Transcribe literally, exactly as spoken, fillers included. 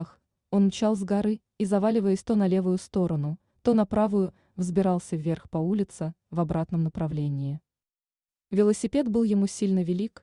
Он мчал с горы и, заваливаясь то на левую сторону, то на правую, взбирался вверх по улице в обратном направлении. Велосипед был ему сильно велик,